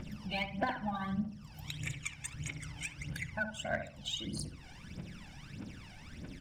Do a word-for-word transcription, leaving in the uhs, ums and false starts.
Get that one. Oh, sorry, shoes.